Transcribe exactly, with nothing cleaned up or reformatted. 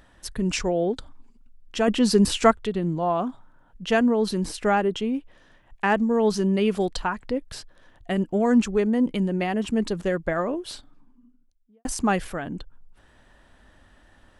It's controlled. Judges instructed in law, generals in strategy, admirals in naval tactics, and orange women in the management of their barrows? Yes, my friend.